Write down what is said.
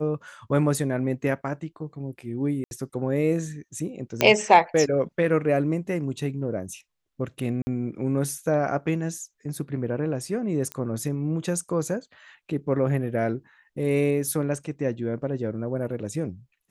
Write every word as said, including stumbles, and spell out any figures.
o emocionalmente apático, como que, uy, ¿esto cómo es? Sí, entonces, Exacto. pero, pero realmente hay mucha ignorancia, porque en- uno está apenas en su primera relación y desconoce muchas cosas que por lo general eh, son las que te ayudan para llevar una buena relación.